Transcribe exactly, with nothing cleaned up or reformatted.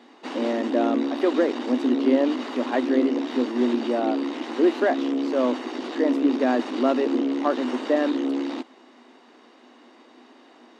and um, I feel great. Went to the gym, I feel hydrated, I feel really, uh, really fresh. So Transfuse guys, love it. We partnered with them.